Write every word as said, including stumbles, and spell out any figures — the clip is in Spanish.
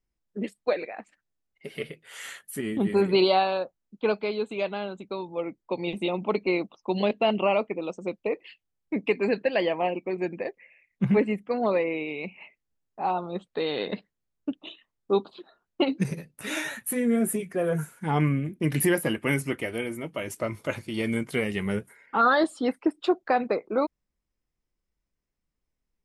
descuelgas. Sí, sí, Entonces sí. diría, creo que ellos sí ganan así como por comisión, porque pues como es tan raro que te los acepten, que te acepten la llamada del call center, pues sí es como de, ah, este, ups. Sí, no, sí, claro. Am, inclusive hasta le pones bloqueadores, ¿no? Para spam, para que ya no entre la llamada. Ay, sí, es que es chocante. Luego